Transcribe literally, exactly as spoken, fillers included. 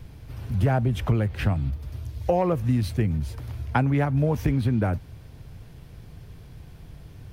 garbage collection, all of these things. And we have more things in that.